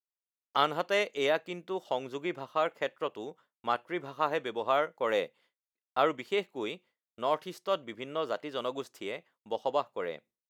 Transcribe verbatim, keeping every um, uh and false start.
আনহাতে এয়া কিন্তু সংযোগী ভাষাৰ ক্ষেত্ৰতো মাতৃভাষাহে ব্যৱহাৰ কৰে আৰু বিশেষকৈ নৰ্থ ইষ্টত বিভিন্ন জাতি জনগোষ্ঠীয়ে বসবাস কৰে।